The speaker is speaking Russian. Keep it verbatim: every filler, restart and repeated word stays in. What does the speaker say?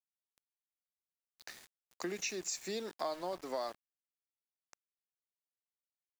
включить фильм оно два